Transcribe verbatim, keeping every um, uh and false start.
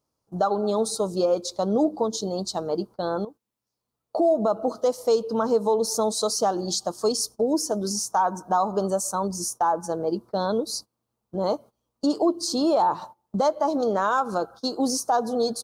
da União Soviética no continente americano. Cuba, por ter feito uma revolução socialista, foi expulsa dos estados, da Organização dos Estados Americanos, né? E o T I A R determinava que os Estados Unidos